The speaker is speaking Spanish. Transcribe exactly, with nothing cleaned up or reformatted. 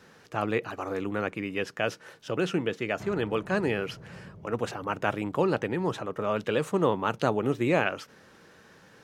Álvaro de Luna de aquí de Illescas sobre su investigación en volcanes. Bueno, pues a Marta Rincón la tenemos al otro lado del teléfono. Marta, buenos días.